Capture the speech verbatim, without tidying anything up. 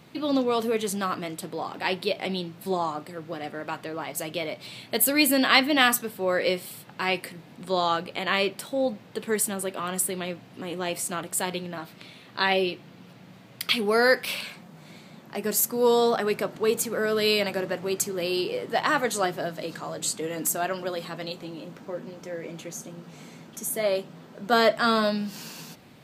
people in the world who are just not meant to blog. I get, I mean, vlog or whatever about their lives. I get it. That's the reason I've been asked before if I could vlog, and I told the person, I was like, honestly, my, my life's not exciting enough. I, I work, I go to school, I wake up way too early, and I go to bed way too late. The average life of a college student, so I don't really have anything important or interesting to say. But, um...